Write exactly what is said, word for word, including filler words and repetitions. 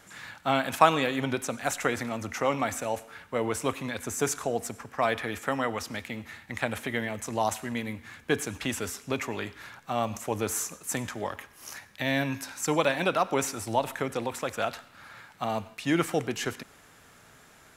Uh, and finally, I even did some S-tracing on the drone myself, where I was looking at the syscalls the proprietary firmware was making and kind of figuring out the last remaining bits and pieces, literally, um, for this thing to work. And so what I ended up with is a lot of code that looks like that. Uh, beautiful bit shifting.